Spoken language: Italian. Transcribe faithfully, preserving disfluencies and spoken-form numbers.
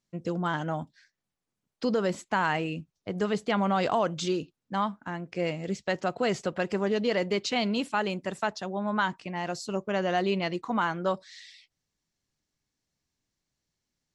umano. Tu dove stai e dove stiamo noi oggi, no? Anche rispetto a questo, perché voglio dire, decenni fa l'interfaccia uomo-macchina era solo quella della linea di comando